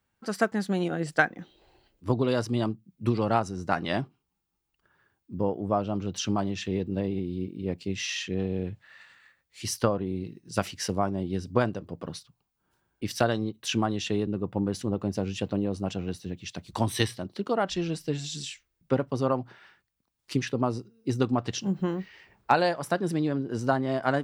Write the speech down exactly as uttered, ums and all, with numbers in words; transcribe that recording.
Ostatnio zmieniłeś zdanie. W ogóle ja zmieniam dużo razy zdanie, bo uważam, że trzymanie się jednej jakiejś y, historii zafiksowanej jest błędem po prostu. I wcale nie, trzymanie się jednego pomysłu do końca życia to nie oznacza, że jesteś jakiś taki konsystent, tylko raczej, że jesteś wbrew pozorom kimś, kto ma, jest dogmatyczny. Mhm. Ale ostatnio zmieniłem zdanie, ale